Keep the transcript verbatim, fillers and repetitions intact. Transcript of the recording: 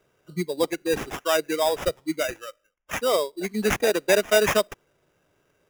people look at this, subscribe to it, all the stuff you guys are up to. So we can just get a better Photoshop.